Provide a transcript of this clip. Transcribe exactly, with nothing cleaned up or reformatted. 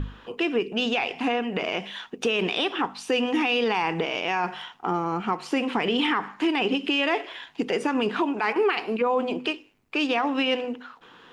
cái việc đi dạy thêm để chèn ép học sinh hay là để uh, học sinh phải đi học thế này thế kia đấy, thì tại sao mình không đánh mạnh vô những cái cái giáo viên